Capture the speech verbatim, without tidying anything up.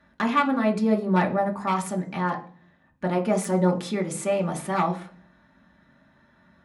I have an idea you might run across him at, but I guess I don't care to say myself.